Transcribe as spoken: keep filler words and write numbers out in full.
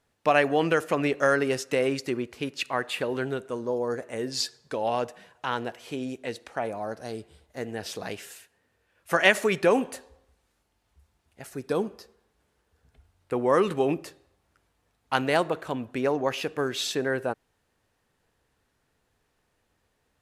But I wonder, from the earliest days, do we teach our children that the Lord is God and that he is priority in this life? For if we don't, if we don't, the world won't, and they'll become Baal worshippers sooner than